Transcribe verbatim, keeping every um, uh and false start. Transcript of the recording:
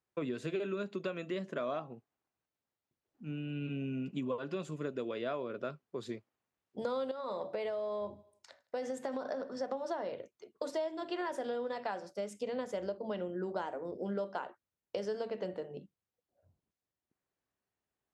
Yo sé que el lunes tú también tienes trabajo. Mm, igual tú no sufres de guayabo, ¿verdad? ¿O sí? No, no, pero pues estamos, eh, o sea, vamos a ver, ustedes no quieren hacerlo en una casa, ustedes quieren hacerlo como en un lugar, un, un local. Eso es lo que te entendí.